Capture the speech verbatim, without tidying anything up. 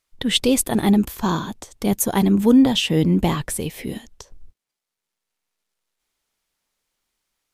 Du stehst an einem Pfad, der zu einem wunderschönen Bergsee führt.